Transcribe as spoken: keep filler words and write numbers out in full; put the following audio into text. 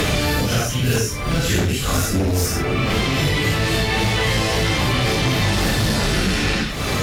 Und das gibt es natürlich kostenlos.